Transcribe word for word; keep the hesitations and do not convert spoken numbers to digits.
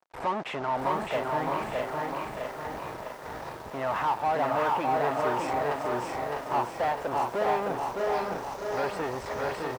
function almost, function, I think. You know, how hard I'm working versus, versus how fast I'm splitting versus, versus